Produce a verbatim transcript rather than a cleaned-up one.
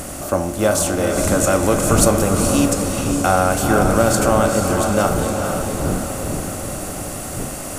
from yesterday because I looked for something to eat uh, here in the restaurant and there's nothing.